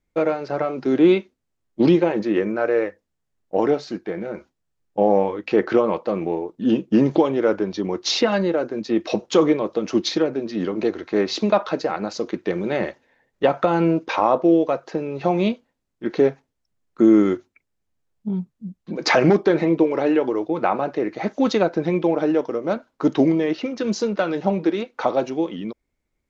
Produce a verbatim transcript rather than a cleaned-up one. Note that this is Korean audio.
특별한 사람들이 우리가 이제 옛날에 어렸을 때는 어, 이렇게 그런 어떤 뭐 인- 인권이라든지 뭐 치안이라든지 법적인 어떤 조치라든지 이런 게 그렇게 심각하지 않았었기 때문에 약간 바보 같은 형이 이렇게 그 음, 잘못된 행동을 하려고 그러고 남한테 이렇게 해코지 같은 행동을 하려고 그러면 그 동네에 힘 좀 쓴다는 형들이 가가지고 이놈